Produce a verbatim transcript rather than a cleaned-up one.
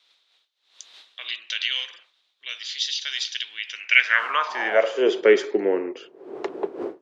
A l'interior, l'edifici està distribuït en tres aules i diversos espais comuns.